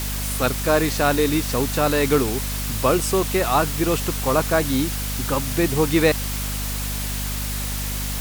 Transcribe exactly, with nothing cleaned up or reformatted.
ಸರ್ಕಾರಿ ಶಾಲೆಲಿ ಶೌಚಾಲಯಗಳು ಬಳ್ಸೋಕೆ ಆಗ್ದಿರೋಷ್ಟು ಕೊಳಕಾಗಿ ಗಬ್ಬೆದ್ದ್ ಹೋಗಿವೆ.